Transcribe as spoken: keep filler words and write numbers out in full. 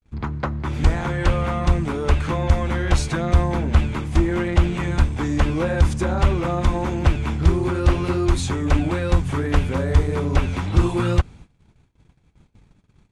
Now you're on the cornerstone, fearing you'd be left alone. Who will lose? Who will prevail? Who will